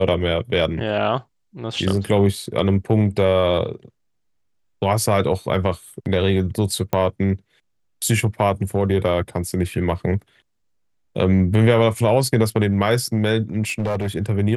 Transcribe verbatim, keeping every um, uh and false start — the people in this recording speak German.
oder mehr werden. Ja, das Die sind, stimmt. glaube ich, an einem Punkt, da du hast halt auch einfach in der Regel Soziopathen, Psychopathen vor dir, da kannst du nicht viel machen. Ähm, wenn wir aber davon ausgehen, dass man den meisten Menschen dadurch intervenieren